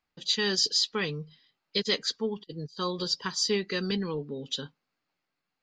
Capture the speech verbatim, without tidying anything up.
Of Churrs Spring, it exported and sold as Pasuga mineral water.